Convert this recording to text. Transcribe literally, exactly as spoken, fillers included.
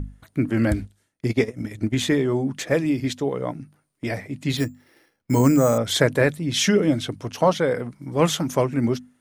Den vil man ikke af med den. Vi ser jo utallige historier om, ja, i disse måneder Sadat i Syrien, som på trods af voldsom folkelig